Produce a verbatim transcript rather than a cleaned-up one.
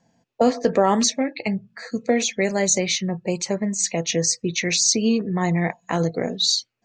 Both the Brahms work and Cooper's realization of Beethoven's sketches feature C minor allegros.